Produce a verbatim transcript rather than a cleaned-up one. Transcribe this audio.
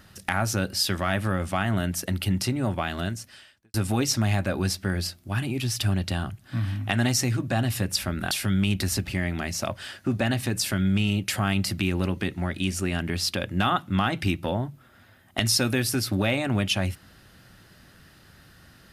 As a survivor of violence and continual violence, there's a voice in my head that whispers, why don't you just tone it down? Mm-hmm. And then I say, who benefits from that? From me disappearing myself? Who benefits from me trying to be a little bit more easily understood? Not my people. And so there's this way in which I